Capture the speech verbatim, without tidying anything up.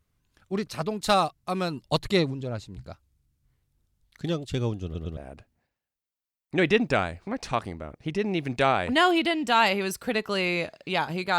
우리 자동차 하면 어떻게 운전하십니까? 그냥 제가 운전하는. No, he didn't die. What am I talking about? He didn't even die. No, he didn't die. He was critically, yeah, he got